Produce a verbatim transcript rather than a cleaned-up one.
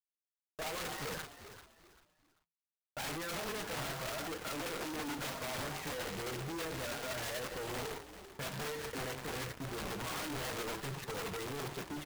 power share. कायदे ने कहा था कि अगर उनका पावर शेयर दे दिया जाता है तो वो सेपरेट इलेक्टोरेट की जो डिमांड है वो उसे छोड़ देंगे, उससे